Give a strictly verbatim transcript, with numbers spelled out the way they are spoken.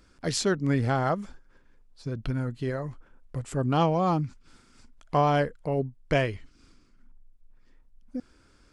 "I certainly have," said Pinocchio, "but from now on I obey."